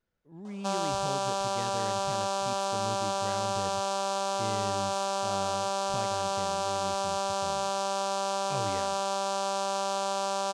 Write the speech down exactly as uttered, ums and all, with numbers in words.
really holds it together and kind of keeps the movie grounded is uh, Qui-Gon Jinn and Liam Neeson's performance. Oh yeah.